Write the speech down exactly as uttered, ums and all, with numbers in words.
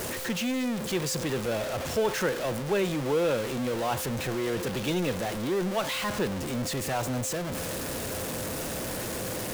Could you give us a bit of a, a portrait of where you were in your life and career at the beginning of that year and what happened in two thousand seven?